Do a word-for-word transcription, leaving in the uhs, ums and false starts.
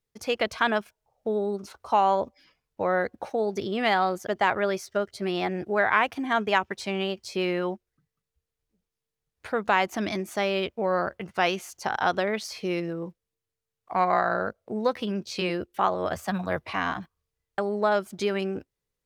take a ton of cold call or cold emails, but that really spoke to me, and where I can have the opportunity to provide some insight or advice to others who are looking to follow a similar path. I love doing